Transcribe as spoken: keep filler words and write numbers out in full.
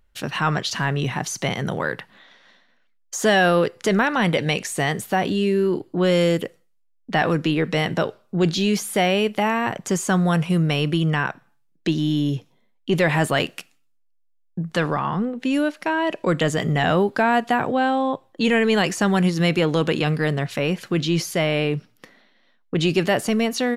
of how much time you have spent in the Word. So in my mind, it makes sense that you would, that would be your bent. But would you say that to someone who maybe not be, either has like the wrong view of God or doesn't know God that well? You know what I mean? Like someone who's maybe a little bit younger in their faith. Would you say, would you give that same answer?